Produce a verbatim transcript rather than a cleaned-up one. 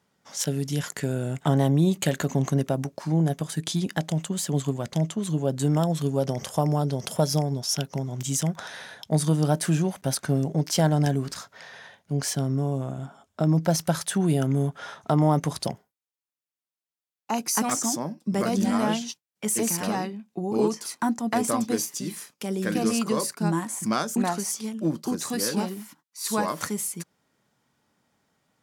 Ça veut dire qu'un ami, quelqu'un qu'on ne connaît pas beaucoup, n'importe qui, à tantôt, c'est on se revoit tantôt, on se revoit demain, on se revoit dans trois mois, dans trois ans, dans cinq ans, dans dix ans. On se reverra toujours parce qu'on tient l'un à l'autre. Donc c'est un mot, euh, un mot passe-partout et un mot, un mot important. Accent, Accent badinage, escale, hôte, intempestif, kaléidoscope, masse, outre-ciel, outre-ciel, soif, tressé.